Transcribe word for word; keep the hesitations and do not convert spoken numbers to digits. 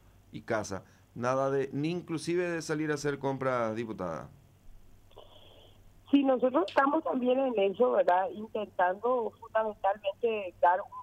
y casa. Nada de, ni inclusive de salir a hacer compras, diputada. Sí, nosotros estamos también en eso, ¿verdad? Intentando fundamentalmente dar un